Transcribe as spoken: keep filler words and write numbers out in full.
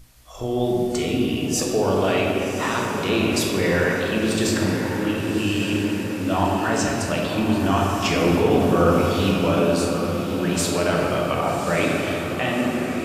whole days or like half days where he was just completely not present. Like he was not Joe Goldberg, he was Reese whatever, right? And